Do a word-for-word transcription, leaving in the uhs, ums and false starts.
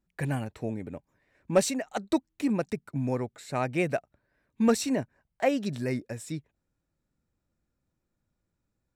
ꯀꯅꯥꯅ ꯊꯣꯡꯉꯤꯕꯅꯣ? ꯃꯁꯤꯅ ꯑꯗꯨꯛꯀꯤ ꯃꯇꯤꯛ ꯃꯣꯔꯣꯛ ꯁꯥꯒꯦꯗ! ꯃꯁꯤꯅ ꯑꯩꯒꯤ ꯂꯩ ꯑꯁꯤ